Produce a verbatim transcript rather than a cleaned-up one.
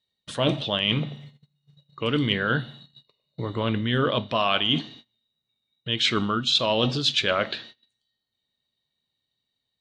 front plane, go to mirror. We're going to mirror a body. Make sure merge solids is checked.